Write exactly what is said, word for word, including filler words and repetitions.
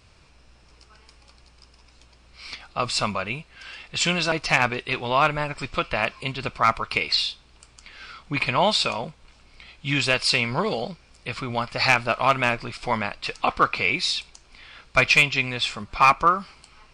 of somebody, as soon as I tab it, it will automatically put that into the proper case. We can also use that same rule if we want to have that automatically format to uppercase by changing this from Popper